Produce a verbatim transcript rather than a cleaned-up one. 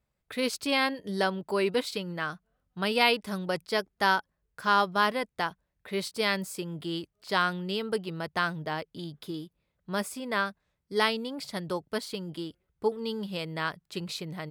Christian ꯂꯝꯀꯣꯏꯕꯁꯤꯡꯅ ꯃꯌꯥꯏ ꯊꯪꯕ ꯆꯛꯇ ꯈꯥ ꯚꯥꯔꯠꯇ ꯈ꯭ꯔꯤꯁꯇ꯭ꯌꯥꯟꯁꯤꯡꯒꯤ ꯆꯥꯡ ꯅꯦꯝꯕꯒꯤ ꯃꯇꯥꯡꯗ ꯏꯈꯤ, ꯃꯁꯤꯅ ꯂꯥꯏꯅꯤꯡ ꯁꯟꯗꯣꯛꯄꯁꯤꯡꯒꯤ ꯄꯨꯛꯅꯤꯡ ꯍꯦꯟꯅ ꯆꯤꯡꯁꯤꯟꯍꯟꯈꯤ꯫